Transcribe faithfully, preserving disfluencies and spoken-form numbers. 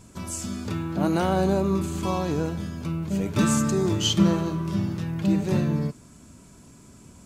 An einem Feuer vergisst du schnell die Welt.